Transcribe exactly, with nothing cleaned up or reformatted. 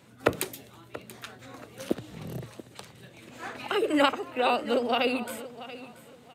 I knocked out the lights.